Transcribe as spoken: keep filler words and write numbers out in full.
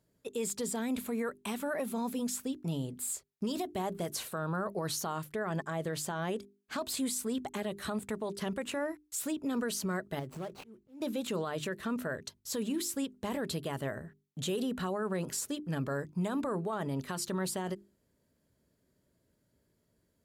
is designed for your ever-evolving sleep needs. Need a bed that's firmer or softer on either side? Helps you sleep at a comfortable temperature? Sleep Number smart beds let you individualize your comfort, so you sleep better together. J D Power ranks Sleep Number number one in customer satisfaction.